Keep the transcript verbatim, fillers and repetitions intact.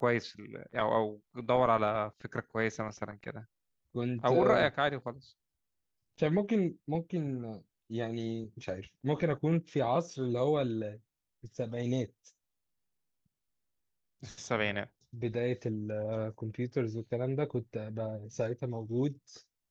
كويس في ال- او او دور على فكره كويسه مثلا كده، كنت او قول رايك عادي وخلاص. كان ممكن ممكن يعني مش عارف، ممكن أكون في عصر اللي هو ال- السبعينات، السبعينات. بداية الكمبيوترز والكلام ده، كنت أبقى ساعتها موجود